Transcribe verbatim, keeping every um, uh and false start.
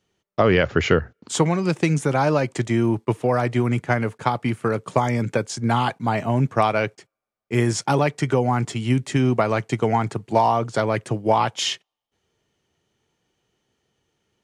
Oh, yeah, for sure. So one of the things that I like to do before I do any kind of copy for a client that's not my own product is I like to go on to YouTube. I like to go on to blogs. I like to watch